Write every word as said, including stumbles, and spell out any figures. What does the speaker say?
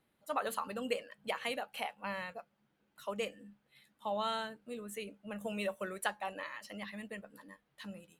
เจ้าบ่าวเจ้าสาวไม่ต้องเด่นอ่ะอยากให้แบบแขกมาแบบเขาเด่นเพราะว่าไม่รู้สิมันคงมีแต่คนรู้จักกันนะฉันอยากให้มันเป็นแบบนั้นนะทำไงดี